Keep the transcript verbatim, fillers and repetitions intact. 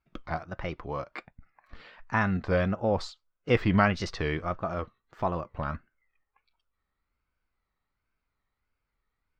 uh, the paperwork. And then, also, if he manages to, I've got a follow-up plan.